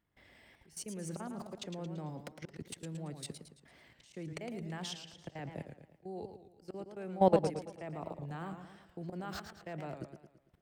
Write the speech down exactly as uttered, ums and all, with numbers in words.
Всі ми з вами хочемо одного – прожити цю емоцію, що йде від нашої потреби. У золотої молоді потреба одна, у монаха треба